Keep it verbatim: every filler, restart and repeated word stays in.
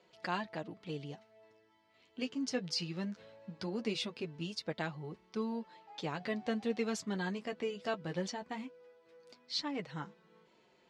Car का रूप ले लिया। लेकिन जब जीवन दो देशों के बीच बटा हो तो क्या गणतंत्र दिवस मनाने का तरीका बदल जाता है? शायद हाँ,